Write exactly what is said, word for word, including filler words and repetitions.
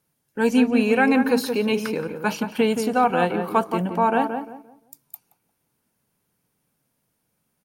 Roedd hi wir angen cysgu neithiwr, felly pryd sydd orau i'w chodi yn y bore?